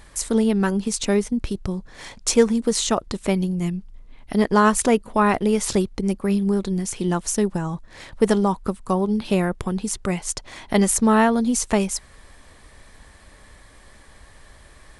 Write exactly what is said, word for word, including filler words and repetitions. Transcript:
peacefully among his chosen people till he was shot defending them, and at last lay quietly asleep in the green wilderness he loved so well, with a lock of golden hair upon his breast and a smile on his face.